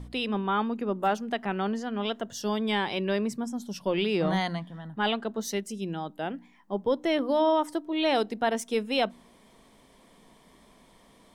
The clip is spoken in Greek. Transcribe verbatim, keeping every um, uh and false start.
Ότι η μαμά μου και ο μπαμπάς μου τα κανόνιζαν όλα τα ψώνια ενώ εμείς ήμασταν στο σχολείο. Ναι, ναι, και εμένα. Μάλλον κάπως έτσι γινόταν. Οπότε εγώ αυτό που λέω, ότι Παρασκευή.